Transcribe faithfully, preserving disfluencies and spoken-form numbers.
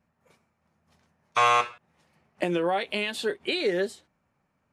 And the right answer is